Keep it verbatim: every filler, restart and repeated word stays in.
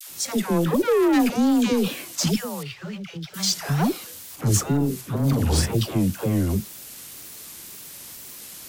社長はどのような経緯で事業を広げていきました？僕なんだろう最近ああいう